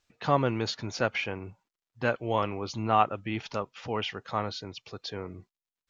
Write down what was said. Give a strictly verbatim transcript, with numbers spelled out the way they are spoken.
Common misconception: Det one was not a beefed-up force reconnaissance platoon.